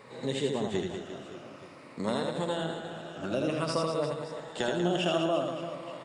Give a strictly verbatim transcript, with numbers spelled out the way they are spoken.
من الشيطان فيه ما هنا الذي حصل له كان ما شاء الله